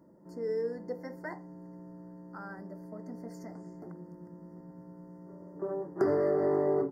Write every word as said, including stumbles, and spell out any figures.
to the fifth fret on the fourth and fifth string.